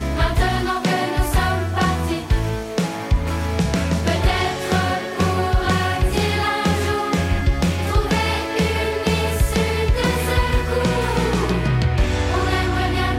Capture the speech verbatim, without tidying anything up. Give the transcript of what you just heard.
Maintenant que nous sommes partis, peut-être pourra-t-il un jour trouver une issue de secours. On aimerait bien